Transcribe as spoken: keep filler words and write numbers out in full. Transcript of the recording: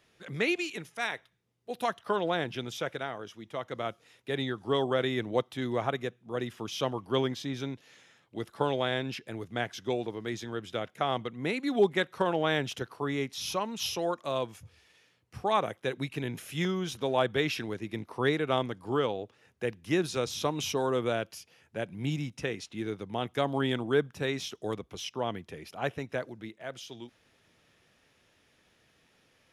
Maybe, in fact, we'll talk to Colonel Ange in the second hour as we talk about getting your grill ready and what to, uh, how to get ready for summer grilling season with Colonel Ange and with Max Gold of Amazing Ribs dot com. But maybe we'll get Colonel Ange to create some sort of product that we can infuse the libation with. He can create it on the grill that gives us some sort of that that meaty taste, either the Montgomeryan rib taste or the pastrami taste. I think that would be absolute.